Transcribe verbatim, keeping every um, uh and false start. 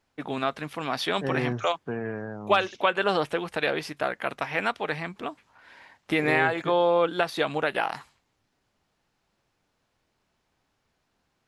alguna otra información. Por ejemplo, Este, ¿cuál, cuál de los dos te gustaría visitar? Cartagena, por ejemplo, tiene eh, fi- algo, la ciudad murallada.